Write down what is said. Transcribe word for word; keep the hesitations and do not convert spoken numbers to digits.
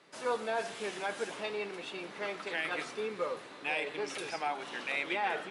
Old masochism, I put a penny in the machine, cranked it, and got a steamboat. Now you can this come is, out with your name. Yeah.